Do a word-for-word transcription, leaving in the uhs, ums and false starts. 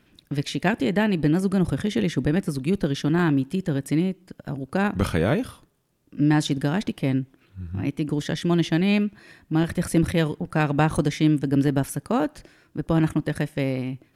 וכשהכרתי את דני, בן הזוג הנוכחי שלי, שהוא באמת הזוגיות הראשונה, האמיתית, הרצינית, ארוכה. בחייך? מאז שהתגרשתי, כן. הייתי גרושה שמונה שנים, מערכת יחסים הכי ארוכה ארבעה חודשים, וגם זה בהפסקות, ופה אנחנו תכף